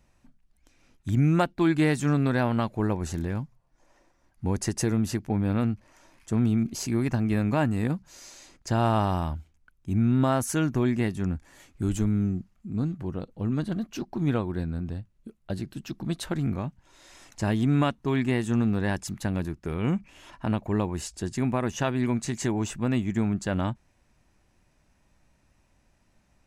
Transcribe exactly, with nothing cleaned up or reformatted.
입맛 돌게 해주는 노래 하나 골라보실래요? 뭐 제철 음식 보면은 좀 식욕이 당기는 거 아니에요? 자, 입맛을 돌게 해주는, 요즘은 뭐라, 얼마 전에 쭈꾸미라고 그랬는데 아직도 쭈꾸미 철인가? 자, 입맛 돌게 해주는 노래 아침장 가족들 하나 골라보시죠. 지금 바로 샵 일공칠칠 오십 원의 유료 문자나